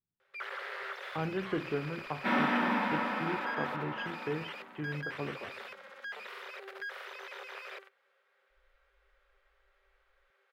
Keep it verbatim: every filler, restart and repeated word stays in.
Under the German occupation, its Jewish population perished during the Holocaust.